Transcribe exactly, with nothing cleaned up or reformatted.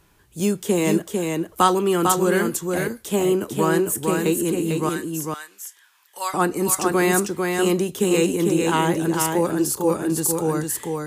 You can, you can follow me on follow Twitter, me on Twitter at Kane Runs, K A N E Runs, or on Instagram, Instagram Candy, K A N D I underscore underscore underscore underscore.